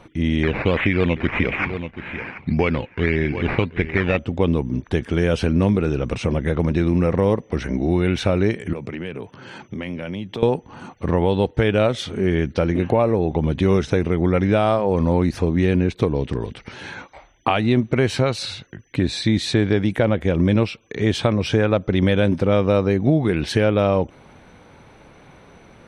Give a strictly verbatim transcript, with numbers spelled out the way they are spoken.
y eso ha sido noticioso. Bueno, eh, eso te queda tú cuando tecleas el nombre de la persona que ha cometido un error, pues en Google sale lo primero. Menganito robó dos peras, eh, tal y que cual, o cometió esta irregularidad, o no hizo bien esto, lo otro, lo otro. Hay empresas que sí se dedican a que al menos esa no sea la primera entrada de Google, sea la